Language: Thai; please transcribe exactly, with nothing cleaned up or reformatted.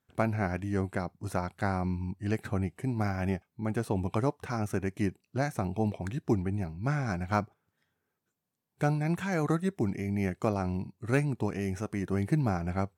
ปัญหาเดียวกับอุตสาหกรรมอิเล็กทรอนิกส์ขึ้นมาเนี่ยมันจะส่งผลกระทบทางเศรษฐกิจและสังคมของญี่ปุ่นเป็นอย่างมากนะครับดังนั้นค่ายรถญี่ปุ่นเองเนี่ยกำลังเร่งตัวเองสปีดตัวเองขึ้นมานะครับ